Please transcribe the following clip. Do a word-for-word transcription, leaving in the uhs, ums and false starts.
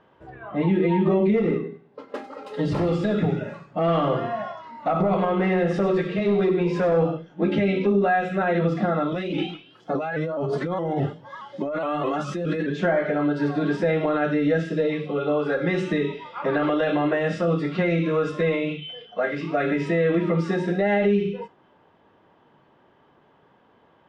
And you and you go get it. It's real simple. Um, I brought my man Soldier K with me, so we came through last night. It was kind of late. A lot of y'all was gone, but um, I still did the track, and I'm gonna just do the same one I did yesterday for those that missed it. And I'm gonna let my man Soldier K do his thing. Like like they said, we from Cincinnati.